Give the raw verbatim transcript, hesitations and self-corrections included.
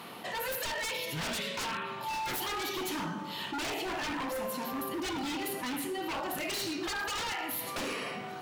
Das ist ja nicht... Das habe ich getan. Matthew hat einen Aufsatz verfasst, in dem jedes einzelne Wort, das er geschrieben hat, wahr ist.